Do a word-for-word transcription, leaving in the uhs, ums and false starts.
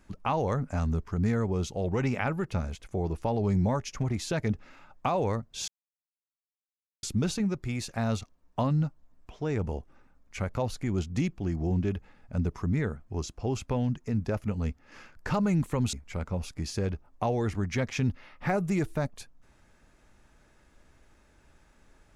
hour, and the premiere was already advertised for the following March twenty-second, Hour dismissing the piece as unplayable. Tchaikovsky was deeply wounded, and the premiere was postponed indefinitely. Coming from Tchaikovsky said, Hour's rejection had the effect